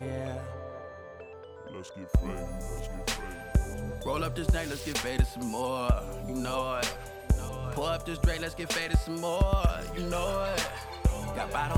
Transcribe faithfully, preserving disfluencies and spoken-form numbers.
Yeah. Let's get faded, let's get faded. Roll up this night, let's get faded some more. You know it. Pull up this Drake, let's get faded some more. You know it. Got bottles.